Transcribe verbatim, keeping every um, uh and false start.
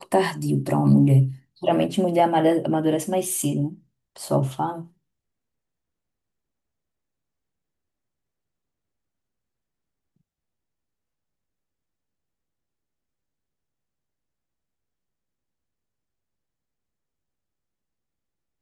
tardio para uma mulher. Geralmente mulher amare- amadurece mais cedo, né? O pessoal fala.